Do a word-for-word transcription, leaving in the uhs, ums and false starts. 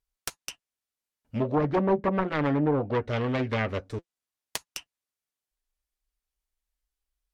Mũgwanja maita manana nĩ mĩrongo ĩtano na ithathatũ.